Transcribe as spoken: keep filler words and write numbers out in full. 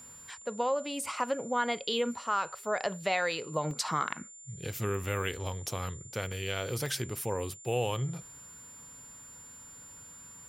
The Wallabies haven't won at Eden Park for a very long time. Yeah, for a very long time, Danny. Uh, it was actually before I was born.